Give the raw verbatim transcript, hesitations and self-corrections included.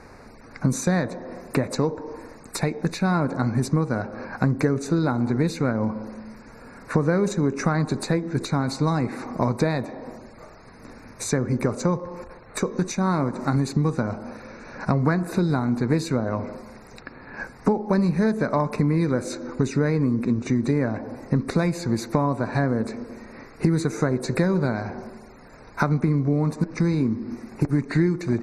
and said, "Get up, take the child and his mother, and go to the land of Israel. For those who were trying to take the child's life are dead." So he got up, took the child and his mother, and went to the land of Israel. But when he heard that Archelaus was reigning in Judea in place of his father Herod, he was afraid to go there. Having been warned in a dream, he withdrew to the